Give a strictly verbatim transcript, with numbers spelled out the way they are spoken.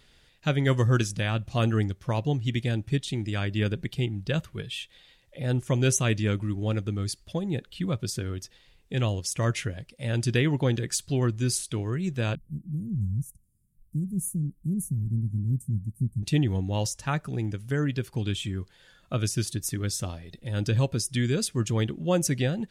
Having overheard his dad pondering the problem, he began pitching the idea that became Death Wish, and from this idea grew one of the most poignant Q episodes in all of Star Trek. And today we're going to explore this story that gave us some insight into the nature of the Q continuum whilst tackling the very difficult issue of assisted suicide. And to help us do this, we're joined once again